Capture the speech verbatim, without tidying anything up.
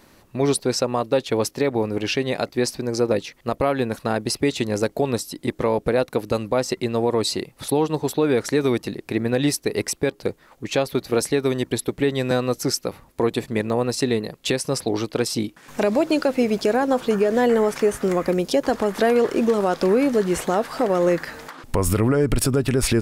Мужество и самоотдача востребованы в решении ответственных задач, направленных на обеспечение законности и правопорядка в Донбассе и Новороссии. В сложных условиях следователи, криминалисты, эксперты участвуют в расследовании преступлений неонацистов против мирного населения. Честно служат России. Работников и ветеранов регионального следственного комитета поздравил и глава Тувы Владислав Хавалык. Поздравляю председателя следственного